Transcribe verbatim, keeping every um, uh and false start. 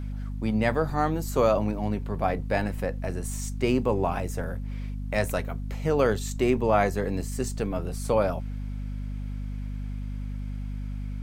We never harm the soil, and we only provide benefit as a stabilizer, as like a pillar stabilizer in the system of the soil.